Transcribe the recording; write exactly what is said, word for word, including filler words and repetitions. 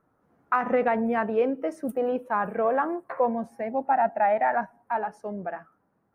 A regañadientes utiliza a Roland como cebo para atraer a la, a la Sombra.